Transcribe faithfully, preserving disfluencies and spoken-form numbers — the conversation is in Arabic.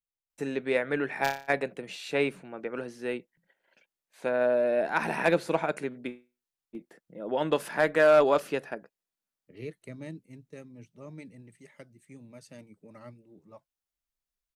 اللي بيعملوا الحاجة أنت مش شايف هما بيعملوها ازاي. فأحلى حاجة بصراحة أكل البيت، يعني وأنضف حاجة وأفيد حاجة. غير كمان انت مش ضامن ان في حد فيهم مثلا يكون عنده لا